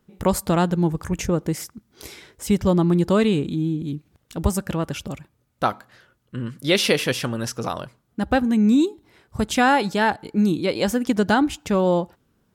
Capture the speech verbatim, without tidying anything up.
просто радимо викручувати світло на моніторі і... або закривати штори. Так. Є ще щось, що ми не сказали? Напевно, ні. Хоча я... Ні, я, я все-таки додам, що